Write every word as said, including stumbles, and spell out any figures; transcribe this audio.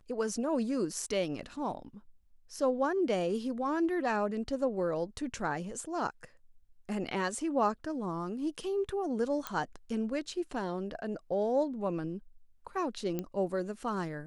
It was no use staying at home. So one day he wandered out into the world to try his luck. And as he walked along, he came to a little hut in which he found an old woman crouching over the fire.